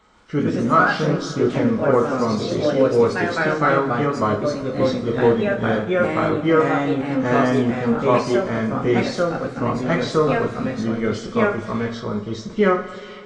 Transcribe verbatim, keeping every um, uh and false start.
To this instructions, you can import from this or sixty file here by clicking the coding uh, file here, and you can copy and paste from Excel. You use to copy from Excel and paste it here.